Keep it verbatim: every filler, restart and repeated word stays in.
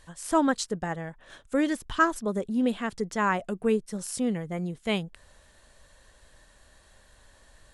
So much the better, for it is possible that you may have to die a great deal sooner than you think.